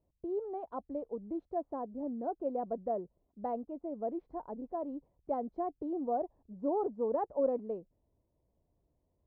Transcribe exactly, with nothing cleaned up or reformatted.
टीमने आपले उद्दिष्ट साध्य न केल्याबद्दल बँकेचे वरिष्ठ अधिकारी त्यांच्या टीमवर जोरजोरात ओरडले.